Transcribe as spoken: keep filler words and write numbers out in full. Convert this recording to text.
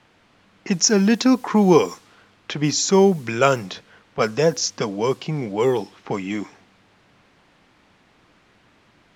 It's a little cruel to be so blunt, but that's the working world for you.